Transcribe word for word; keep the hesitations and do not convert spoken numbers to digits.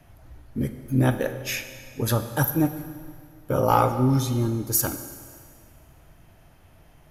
Mikhnevich was of ethnic Belarusian descent.